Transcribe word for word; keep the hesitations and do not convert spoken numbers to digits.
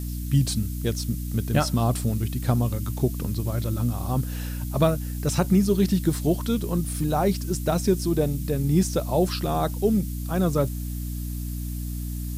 bieten, jetzt mit dem ja. Smartphone durch die Kamera geguckt und so weiter, langer Arm. Aber das hat nie so richtig gefruchtet und vielleicht ist das jetzt so der, der nächste Aufschlag, um einerseits